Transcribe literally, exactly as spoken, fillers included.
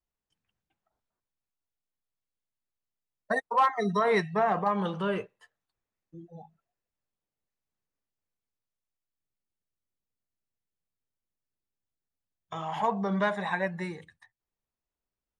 ايوه بعمل دايت بقى، بعمل دايت. آه، حبا بقى في الحاجات دي.